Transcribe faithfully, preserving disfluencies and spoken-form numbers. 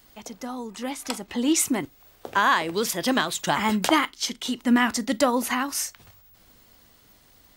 Get a doll dressed as a policeman. I will set a mousetrap. And that should keep them out of the doll's house.